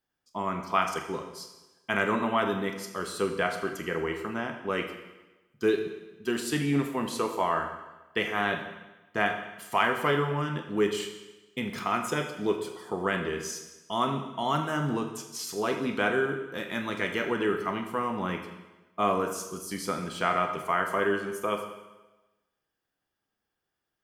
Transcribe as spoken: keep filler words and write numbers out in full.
on classic looks. And I don't know why the Knicks are so desperate to get away from that. Like, the their city uniforms so far, they had that firefighter one, which in concept looked horrendous. On on them looked slightly better, and, and like I get where they were coming from. Like, oh, let's let's do something to shout out the firefighters and stuff.